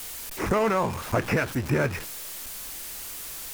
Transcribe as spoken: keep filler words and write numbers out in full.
Oh no, I can't be dead.